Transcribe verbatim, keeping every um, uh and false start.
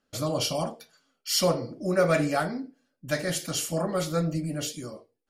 de la sort són una variant d'aquestes formes d'endevinació.